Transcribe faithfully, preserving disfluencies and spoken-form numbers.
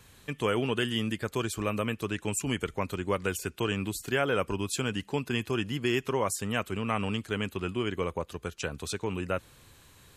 È uno degli indicatori sull'andamento dei consumi per quanto riguarda il settore industriale. La produzione di contenitori di vetro ha segnato in un anno un incremento del due virgola quattro per cento, secondo i dati